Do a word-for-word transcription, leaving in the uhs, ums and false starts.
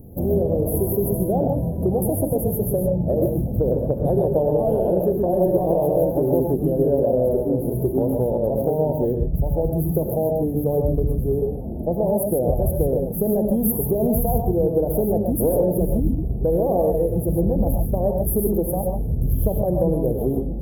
Ce festival, comment ça s'est passé sur scène? Allez, en parlant, c'est pareil, franchement, c'était c'était franchement, franchement, dix-huit heures trente, les gens étaient motivés. Franchement, respect, respect. Scène lacustre, vernissage de la, de la scène lacustre, on nous a dit. D'ailleurs, ils avaient même à ce qui paraît pour célébrer ça, du champagne dans les lèvres. Oui.